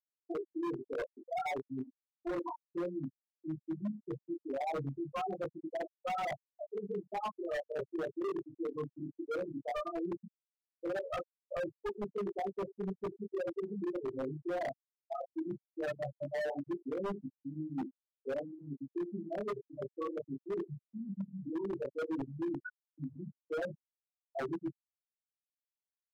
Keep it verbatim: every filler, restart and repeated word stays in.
foi marcando, infinita sociais, tem várias atividades para apresentar para a criatura, que é o nosso estudante, para as potencialidades das políticas brasileiras. A gente é a política nacional muito grande, que é um investimento na história da cultura, de quinze milhões até dois mil e vinte e sete. A gente